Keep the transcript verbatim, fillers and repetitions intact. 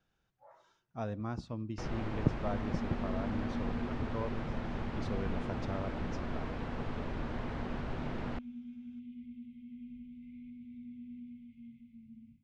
Además son visibles varias espadañas sobre las torres y sobre la fachada principal.